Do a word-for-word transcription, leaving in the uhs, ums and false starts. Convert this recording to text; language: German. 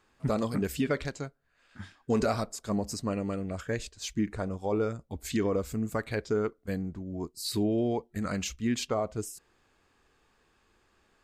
Dann noch in der Viererkette. Und da hat Gramotzes meiner Meinung nach recht. Es spielt keine Rolle, ob Vierer- oder Fünferkette. Wenn du so in ein Spiel startest,